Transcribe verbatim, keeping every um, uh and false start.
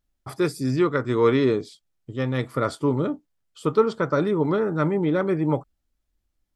αυτές τις δύο κατηγορίες για να εκφραστούμε, στο τέλος καταλήγουμε να μην μιλάμε δημοκρατία.